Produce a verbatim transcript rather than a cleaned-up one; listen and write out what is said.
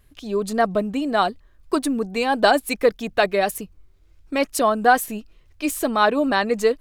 ਯੋਜਨਾਬੰਦੀ ਨਾਲ ਕੁੱਝ ਮੁੱਦਿਆਂ ਦਾ ਜ਼ਿਕਰ ਕੀਤਾ ਗਿਆ ਸੀ। ਮੈਂ ਚਾਹੁੰਦਾ ਸੀ ਕੀ ਸਮਾਰੋਹ ਮੈਨੇਜਰ